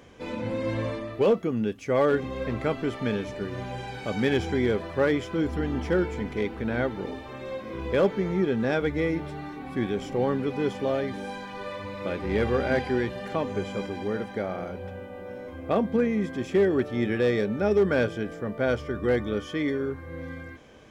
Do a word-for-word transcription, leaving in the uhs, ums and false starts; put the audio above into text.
Welcome to Chart and Compass Ministry, a ministry of Christ Lutheran Church in Cape Canaveral, helping you to navigate through the storms of this life by the ever-accurate compass of the Word of God. I'm pleased to share with you today another message from Pastor Greg LaCier